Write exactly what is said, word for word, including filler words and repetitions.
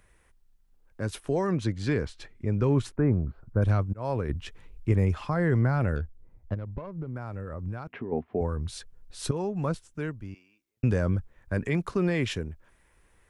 As forms exist in those things that have knowledge in a higher manner and above the manner of natural forms, so must there be in them an inclination